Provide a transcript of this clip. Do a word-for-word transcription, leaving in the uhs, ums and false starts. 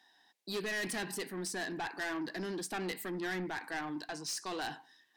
you're going to interpret it from a certain background and understand it from your own background as a scholar.